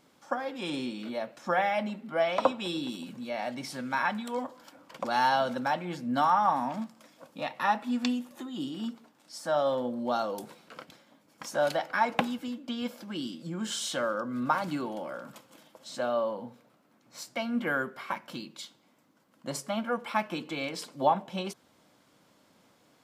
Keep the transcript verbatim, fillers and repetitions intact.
Pretty, yeah, pretty baby. Yeah, this is a manual. Wow, the manual is long. Yeah, I P v three. So, whoa. So the I P v D three user manual. So, standard package. The standard package is one page.